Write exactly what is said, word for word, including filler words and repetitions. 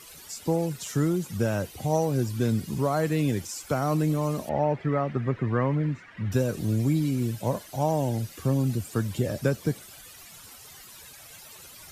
gospel truth that Paul has been writing and expounding on all throughout the book of Romans, that we are all prone to forget that the